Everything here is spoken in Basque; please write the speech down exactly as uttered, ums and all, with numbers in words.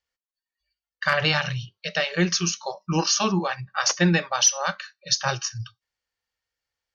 Kareharri eta igeltsuzko lurzoruan hazten den basoak estaltzen du.